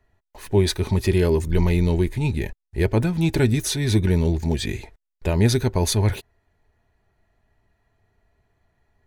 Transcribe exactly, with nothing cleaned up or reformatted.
В поисках материалов для моей новой книги я по давней традиции заглянул в музей. Там я закопался в архиве.